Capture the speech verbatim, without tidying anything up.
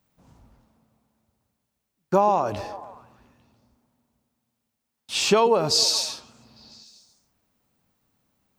God, show us